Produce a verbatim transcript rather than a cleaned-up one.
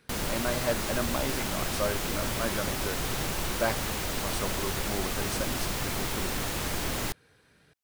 and they had an amazing night. So, you know, maybe I need to back myself a little bit more with these things.